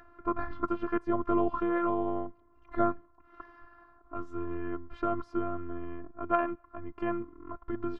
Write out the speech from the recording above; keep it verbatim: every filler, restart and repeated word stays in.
אתה יודע, יש מצב שחצי יום אתה לא אוכל או... כן. אז בשלב מסוים עדיין אני כן מקפיד בזה